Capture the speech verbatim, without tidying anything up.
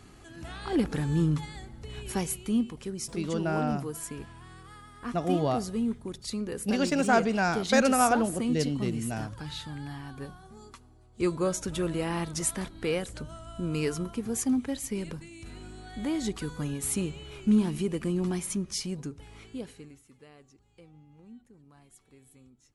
Olha pra mim. Faz tempo que eu estou de olho em você. Há nakuha. Tempos venho curtindo esta Hindi ko sinasabi na, pero nakakalungkot din din na. Apaixonada. Eu gosto de olhar, de estar perto, mesmo que você não perceba. Desde que eu conheci, minha vida ganhou mais sentido e a felicidade é muito mais presente.